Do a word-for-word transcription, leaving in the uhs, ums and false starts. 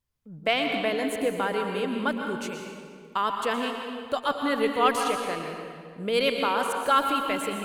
Bank balance کے بارے میں مت پوچھیں۔ آپ چاہیں تو اپنے ریکارڈز چیک کر لیں۔ میرے پاس کافی پیسے ہیں۔